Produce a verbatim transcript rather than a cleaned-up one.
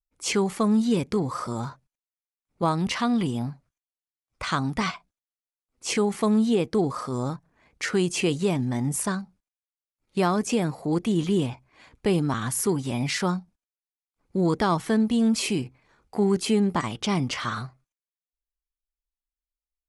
秋风夜渡河，王昌龄。唐代。秋风夜渡河，吹却雁门桑。遥见胡地烈，备马素颜霜。武道分兵去，孤军百战长。